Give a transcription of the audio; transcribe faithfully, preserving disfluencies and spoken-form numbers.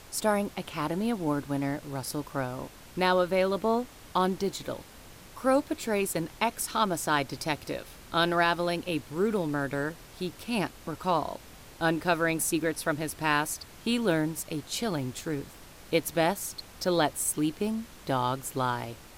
starring Academy Award winner Russell Crowe. Now available on digital. Crowe portrays an ex-homicide detective, unraveling a brutal murder he can't recall. Uncovering secrets from his past, he learns a chilling truth. It's best to let sleeping dogs lie.